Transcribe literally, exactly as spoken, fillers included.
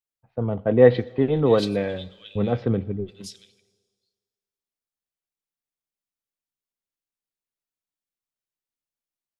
أحسن ما نخلّيها شيفتين والّا ونقسّم الفلوس؟